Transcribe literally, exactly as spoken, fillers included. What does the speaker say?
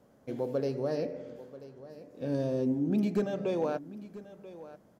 boobu ba léegi waaye mi ngi gën a doy waar mi ngi gën a doy waar